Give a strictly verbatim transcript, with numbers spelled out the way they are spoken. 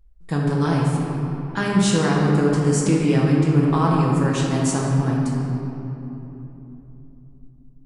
come to life. I am sure I will go to the studio and do an audio version at some point.